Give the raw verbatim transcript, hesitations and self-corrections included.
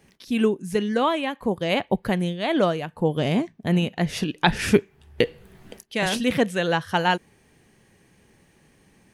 כאילו, זה לא היה קורה, או כנראה לא היה קורה, אני אשל... אש... כן. אשליך את זה לחלל.